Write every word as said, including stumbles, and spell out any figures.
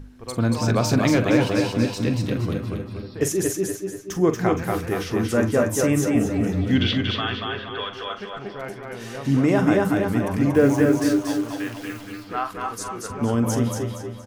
sondern Sebastian Engelbrecht mit den Hintergründen. Es ist, ist, ist Tourkampf, der schon seit Jahrzehnten in jüdischen Gemeinden die Mehrheit der Mitglieder sind neunzig